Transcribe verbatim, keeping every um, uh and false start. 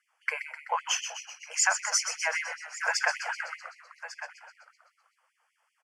Hots, gizarte zibilaren edaskaria.